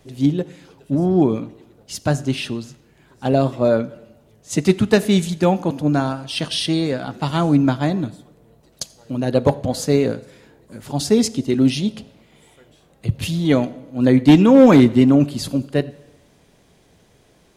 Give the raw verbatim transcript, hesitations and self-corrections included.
ville où euh, il se passe des choses. Alors, euh, c'était tout à fait évident quand on a cherché un parrain ou une marraine. On a d'abord pensé euh, français, ce qui était logique. Et puis, on, on a eu des noms, et des noms qui seront peut-être